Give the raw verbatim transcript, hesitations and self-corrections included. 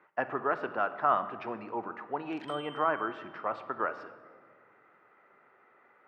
at Progressive dot com to join the over twenty-eight million drivers who trust Progressive.